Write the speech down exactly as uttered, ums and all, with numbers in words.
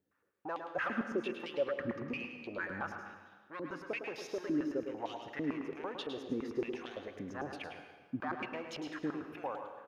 Now, the habits which never complete, you might ask, well, despite the silliness of the law, it contains origin is based in a tragic disaster. Back in nineteen twenty-four,